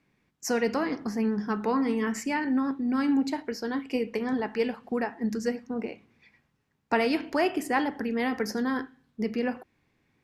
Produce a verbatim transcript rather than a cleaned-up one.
Sobre todo, en, o sea, en Japón, en Asia, no, no hay muchas personas que tengan la piel oscura. Entonces, como que para ellos puede que sea la primera persona de piel oscura.